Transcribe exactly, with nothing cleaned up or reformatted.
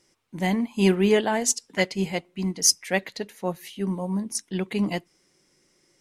Then he realized that he had been distracted for a few moments looking at